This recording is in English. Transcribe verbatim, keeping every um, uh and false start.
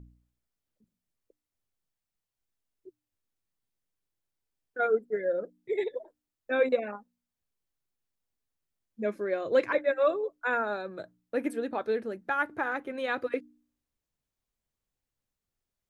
So true. Oh yeah. No, for real. Like I know, um, like it's really popular to like backpack in the Appalachian.